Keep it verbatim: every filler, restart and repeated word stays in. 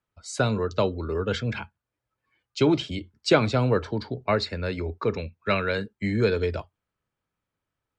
三轮到五轮的生产。酒体酱香味突出，而且呢有各种让人愉悦的味道。